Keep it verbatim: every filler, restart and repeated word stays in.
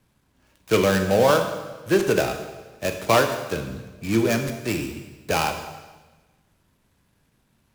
To learn more, visit us at clarkston U M C dot